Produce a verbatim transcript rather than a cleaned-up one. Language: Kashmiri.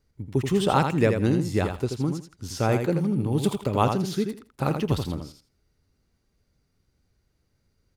بہٕ چھس اتھ لبنٲنۍ ضیافتس منٛز ذائقن ہنٛد نازک توازن سۭتۍ تعجبس منٛز۔